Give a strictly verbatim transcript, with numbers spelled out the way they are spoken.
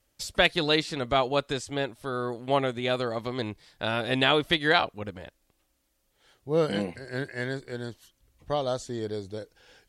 speculation about what this meant for one or the other of them, and uh, and now we figure out what it meant. Well, mm. and, and, and, it's, and it's probably I see it as that